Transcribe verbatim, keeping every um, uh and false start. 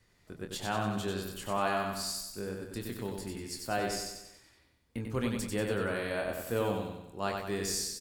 the, the challenges, the triumphs, the, the difficulties faced in putting together a, a film like this.